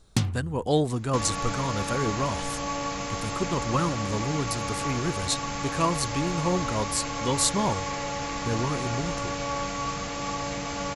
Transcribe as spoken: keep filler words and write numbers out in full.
Then were all the gods of Pegana very wroth, but they could not whelm the lords of the three rivers, because, being home gods, though small, they were immortal.